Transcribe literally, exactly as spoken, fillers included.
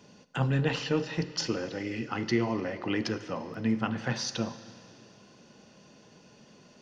Amlinellodd Hitler ei eideoleg wleidyddol yn ei faniffesto.